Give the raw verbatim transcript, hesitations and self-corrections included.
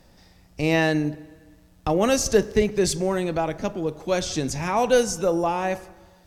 And I want us to think this morning about a couple of questions. How does the life